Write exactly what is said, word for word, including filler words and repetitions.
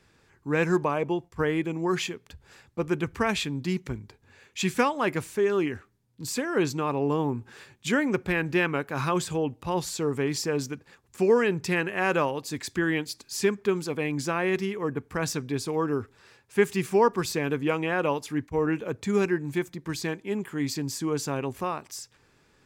read her Bible, prayed, and worshiped. But the depression deepened. She felt like a failure. And Sarah is not alone. During the pandemic, a household pulse survey says that four in ten adults experienced symptoms of anxiety or depressive disorder. fifty-four percent of young adults reported a two hundred fifty percent increase in suicidal thoughts.